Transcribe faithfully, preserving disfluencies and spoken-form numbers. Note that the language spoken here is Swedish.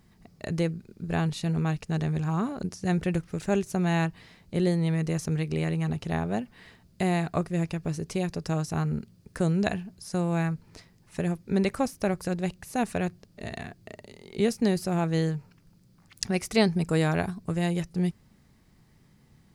det branschen och marknaden vill ha. En produktportfölj som är i linje med det som regleringarna kräver. Eh, och vi har kapacitet att ta oss an kunder. Så, eh, för, men det kostar också att växa för att eh, just nu så har vi, vi har extremt mycket att göra och vi har jättemycket